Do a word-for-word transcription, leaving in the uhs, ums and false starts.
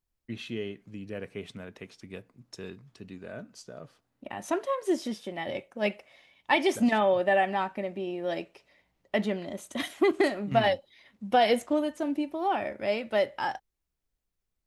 appreciate the dedication that it takes to get to to do that stuff. Yeah, sometimes it's just genetic. Like I just That's know true. that I'm not going to be like a gymnast. Mm. But but it's cool that some people are, right? But uh,